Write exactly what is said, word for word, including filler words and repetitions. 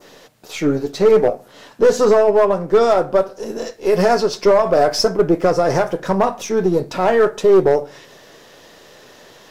through the table. This is all well and good, but it has its drawbacks simply because I have to come up through the entire table